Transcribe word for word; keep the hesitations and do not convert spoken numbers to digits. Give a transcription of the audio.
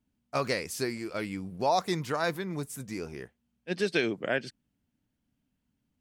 Okay, so you are you walking, driving? What's the deal here? It's just an Uber. I just